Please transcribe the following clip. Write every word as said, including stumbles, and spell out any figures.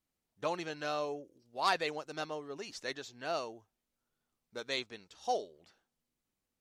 don't even know why they want the memo released. They just know that they've been told